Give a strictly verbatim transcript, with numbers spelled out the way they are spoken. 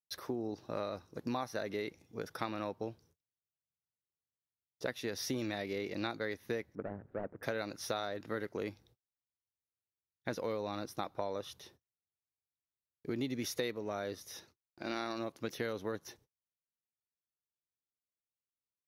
It's cool, uh, like moss agate with common opal. It's actually a seam agate and not very thick, but I have to cut it on its side vertically. It has oil on it, it's not polished. It would need to be stabilized, and I don't know if the material is worth